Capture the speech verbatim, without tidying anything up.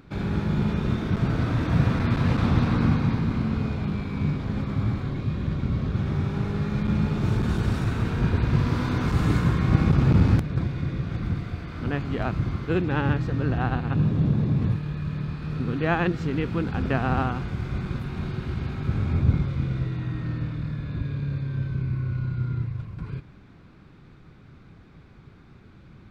Ya, tuna sebelah. Kemudian sini pun ada